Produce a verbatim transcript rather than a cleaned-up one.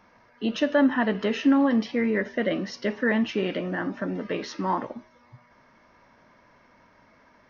Each of them had additional interior fittings differentiating them from the base model.